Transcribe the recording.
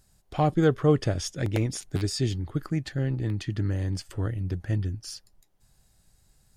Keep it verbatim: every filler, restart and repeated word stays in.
Popular protest against the decision quickly turned into demands for independence.